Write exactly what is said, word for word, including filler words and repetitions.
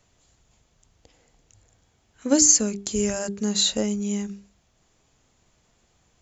высокие отношения